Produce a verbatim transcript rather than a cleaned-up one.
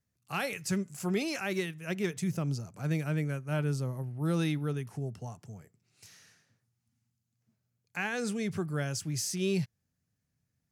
I to, for me, I get I give it two thumbs up. I think I think that that is a, a really, really cool plot point. As we progress, we see